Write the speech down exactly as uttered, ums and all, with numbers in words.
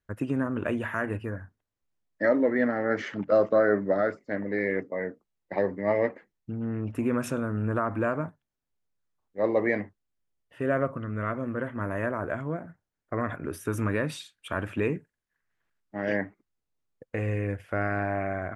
ما تيجي نعمل اي حاجة كده؟ يلا بينا يا باشا. انت طيب عايز تعمل ايه؟ طيب في حاجة في دماغك؟ مم، تيجي مثلا نلعب لعبة. يلا بينا. في لعبة كنا بنلعبها امبارح مع العيال على القهوة. طبعا الأستاذ ما جاش، مش عارف ليه. ايه؟ آه ف